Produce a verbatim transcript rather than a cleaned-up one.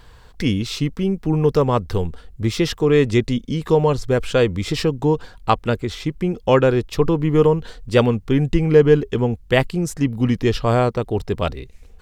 একটি শিপিং পূর্ণতা মাধ্যম, বিশেষ করে যেটি ই-কমার্স ব্যবসায় বিশেষজ্ঞ, আপনাকে শিপিং অর্ডারের ছোট বিবরণ, যেমন প্রিন্টিং লেবেল এবং প্যাকিং স্লিপগুলিতে সহায়তা করতে পারে।